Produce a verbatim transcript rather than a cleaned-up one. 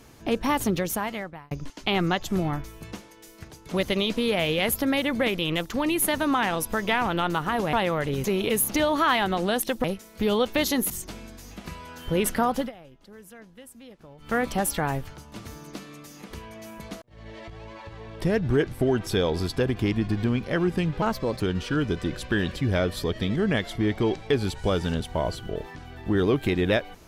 a passenger side airbag, and much more. With an E P A estimated rating of twenty-seven miles per gallon on the highway, priority is still high on the list of fuel efficiency. Please call today to reserve this vehicle for a test drive. Ted Britt Ford Sales is dedicated to doing everything possible to ensure that the experience you have selecting your next vehicle is as pleasant as possible. We are located at